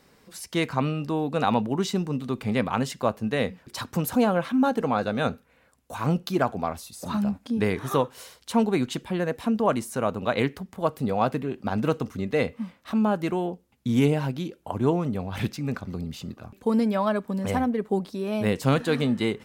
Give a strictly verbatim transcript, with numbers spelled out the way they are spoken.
타타로브스키 감독은 아마 모르시는 분들도 굉장히 많으실 것 같은데 작품 성향을 한마디로 말하자면 광기라고 말할 수 있습니다. 광기. 네, 그래서 천구백육십팔 년에 판도와 리스라든가 엘토포 같은 영화들을 만들었던 분인데 한마디로 이해하기 어려운 영화를 찍는 감독님이십니다. 보는 영화를 보는 네. 사람들이 보기에 네, 전형적인 이제